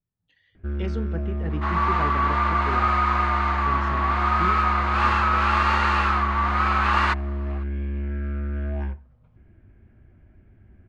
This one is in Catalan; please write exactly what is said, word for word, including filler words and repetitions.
És un petit edifici del barroc popular, sense pis o finestres.